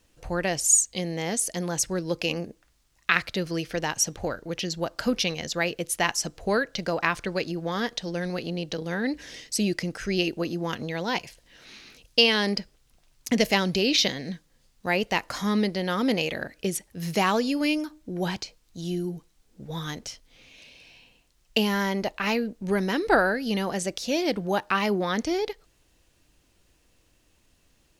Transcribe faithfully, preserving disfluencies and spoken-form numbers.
support us in this unless we're looking actively for that support, which is what coaching is, right? It's that support to go after what you want, to learn what you need to learn so you can create what you want in your life. And the foundation, right, that common denominator is valuing what you want. And I remember, you know, as a kid, what I wanted